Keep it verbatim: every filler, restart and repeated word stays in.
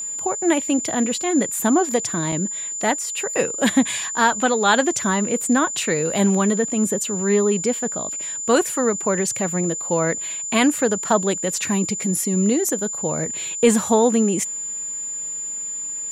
important, I think, to understand that some of the time that's true, uh, but a lot of the time it's not true. And one of the things that's really difficult, both for reporters covering the court and for the public that's trying to consume news of the court, is holding these